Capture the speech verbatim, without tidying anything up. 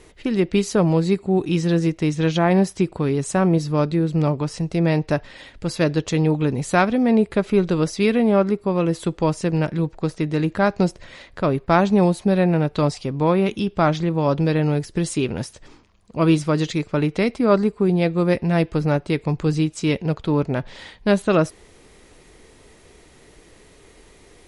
Phil je pisao muziku izrazite izražajnosti koju je sam izvodio uz mnogo sentimenta. Po svedočenju uglednih savremenika, Fieldovo sviranje odlikovale su posebna ljubkost i delikatnost, kao i pažnja usmerena na tonske boje i pažljivo odmerenu ekspresivnost. Ovi izvođački kvaliteti odlikuju njegove najpoznatije kompozicije Nokturna. Nastala